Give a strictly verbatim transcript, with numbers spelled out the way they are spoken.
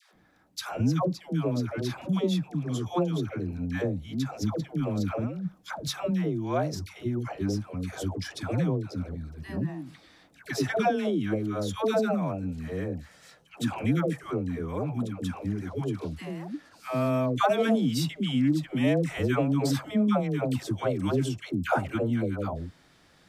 장석진 변호사를 참고인 신분으로 소환 조사를 했는데 이 장석진 변호사는 화천대유와 에스케이의 관련성을 계속 주장을 해오던 사람이거든요. 네네. 이렇게 세 갈래 이야기가 쏟아져 나왔는데 좀 정리가 필요한데요. 한번 좀 정리를 해보죠. 네. 어, 빠르면 이십이 일쯤에 대장동 삼 인방에 대한 기소가 이루어질 수도 있다 이런 이야기가 나오고